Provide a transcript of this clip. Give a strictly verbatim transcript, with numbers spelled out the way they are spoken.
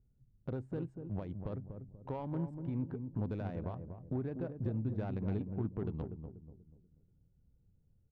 Russell's wiper, common skink മുതലായവ ഉരഗ ജന്തുജാലങ്ങളിൽ ഉൾപ്പെടുന്നു.